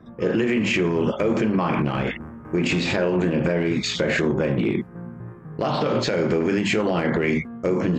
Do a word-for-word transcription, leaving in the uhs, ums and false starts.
at Living Shul Open Mic Night, which is held in a very special venue. Last October, Withenshaw Library opened